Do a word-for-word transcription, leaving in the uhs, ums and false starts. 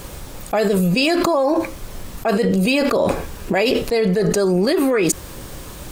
are the vehicle, are the vehicle, right? They're the deliveries